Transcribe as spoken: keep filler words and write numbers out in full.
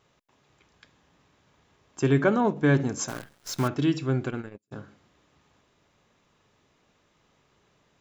Телеканал «Пятница» смотреть в интернете.